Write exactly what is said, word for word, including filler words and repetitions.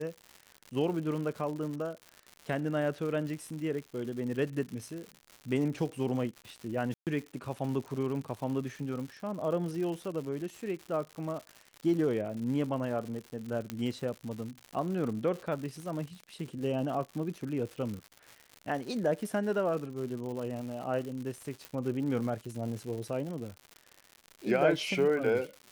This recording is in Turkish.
zor bir durumda kaldığımda kendin hayatı öğreneceksin diyerek böyle beni reddetmesi benim çok zoruma gitmişti. Yani sürekli kafamda kuruyorum, kafamda düşünüyorum. Şu an aramız iyi olsa da böyle sürekli aklıma geliyor yani. Niye bana yardım etmediler, niye şey yapmadım. Anlıyorum, dört kardeşiz ama hiçbir şekilde yani aklıma bir türlü yatıramıyorum. Yani illaki sende de vardır böyle bir olay yani. Ailenin destek çıkmadığı, bilmiyorum herkesin annesi babası aynı mı da. Yani İllaki senin de şöyle, vardır.